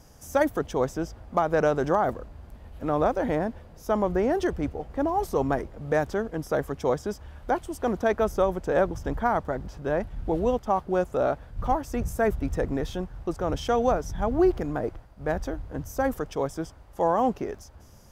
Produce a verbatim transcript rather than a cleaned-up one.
safer choices by that other driver. And on the other hand, some of the injured people can also make better and safer choices. That's what's going to take us over to Eggleston Chiropractic today, where we'll talk with a car seat safety technician who's going to show us how we can make better and safer choices for our own kids.